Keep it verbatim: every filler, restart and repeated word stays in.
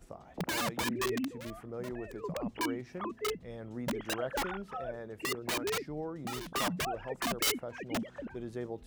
thigh. Uh, you need to be familiar with its operation and read the directions, and if you're not sure, you need to talk to a healthcare professional that is able